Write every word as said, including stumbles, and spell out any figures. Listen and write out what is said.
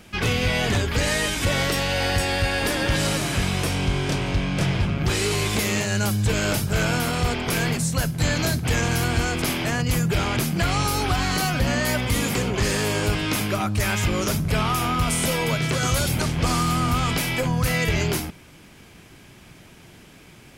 Waking up to hurt when you slept in the dirt, and you got nowhere left you can live. Got cash for the car, so I dwell at the bar, donating